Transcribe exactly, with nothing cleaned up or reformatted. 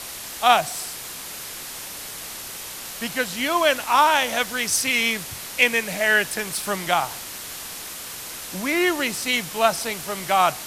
us. Because you and I have received an inheritance from God. We receive blessing from God.